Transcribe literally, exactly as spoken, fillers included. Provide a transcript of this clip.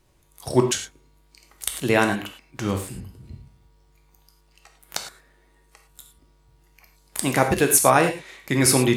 Ruth lernen dürfen. In Kapitel zwei ging es um die